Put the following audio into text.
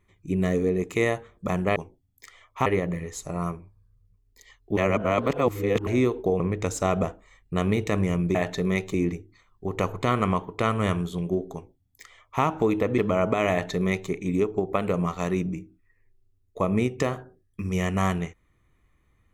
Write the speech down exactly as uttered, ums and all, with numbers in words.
inayoelekea bandari ya Dar es Salaam. Barabara hiyo kwa mita saba na mita mia mbili ya Temeke ili utakutana na makutano ya mzunguko. Hapo itabidi barabara ya Temeke iliyopo upande wa magharibi kwa mita mia nane.